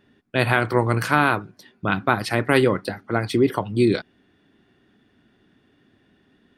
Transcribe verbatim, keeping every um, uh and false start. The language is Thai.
ในทางตรงกันข้ามหมาป่าใช้ประโยชน์จากพลังชีวิตของเหยื่อ